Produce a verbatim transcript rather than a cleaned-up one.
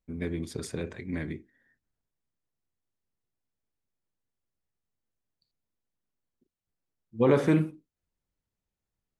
أجنبي، مسلسلات أجنبي. ولا فيلم؟